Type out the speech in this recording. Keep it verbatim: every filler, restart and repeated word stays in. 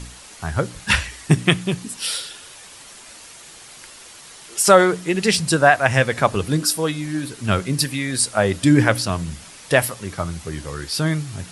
I hope. So, in addition to that, I have a couple of links for you. No interviews. I do have some definitely coming for you very soon. I